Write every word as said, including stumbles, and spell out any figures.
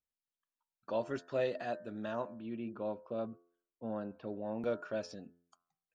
Golfers play at the Mount Beauty Golf Club on Toowoomba Crescent.